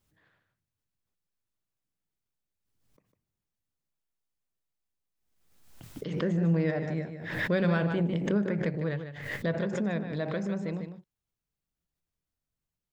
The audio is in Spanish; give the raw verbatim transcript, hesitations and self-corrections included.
Está siendo muy divertido. Bueno, Martín, estuvo espectacular. La próxima, la próxima seguimos.